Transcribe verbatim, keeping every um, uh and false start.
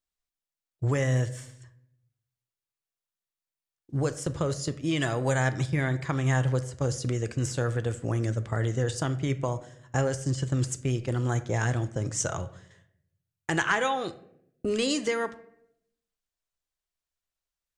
with what's supposed to be, you know, what I'm hearing coming out of what's supposed to be the conservative wing of the party. There's some people, I listen to them speak and I'm like, yeah, I don't think so. And I don't need their,